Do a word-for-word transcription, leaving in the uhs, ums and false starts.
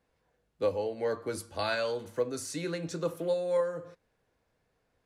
The homework was piled from the ceiling to the floor.